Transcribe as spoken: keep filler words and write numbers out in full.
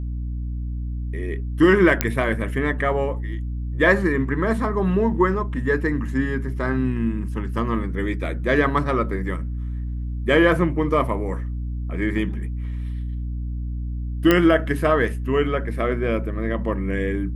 Eh, tú eres la que sabes, al fin y al cabo, y ya es, en primera es algo muy bueno que ya te, inclusive ya te están solicitando en la entrevista, ya llamas a la atención, ya ya es un punto a favor, así de simple. Tú eres la que sabes, tú eres la que sabes de la temática por el